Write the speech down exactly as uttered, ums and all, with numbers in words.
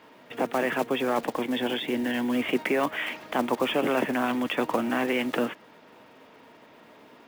Esta pareja pues llevaba pocos meses residiendo en el municipio, tampoco se relacionaban mucho con nadie, entonces